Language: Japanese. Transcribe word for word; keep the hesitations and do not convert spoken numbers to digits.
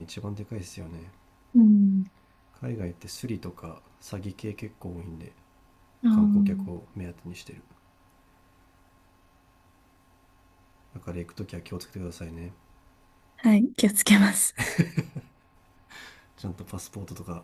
一番でかいですよね。うん。海外ってスリとか詐欺系結構多いんで、あ観光客ーを目当てにしてる。だから行くときは気をつけてくださいね。はい、気をつけます。ちゃんとパスポートとか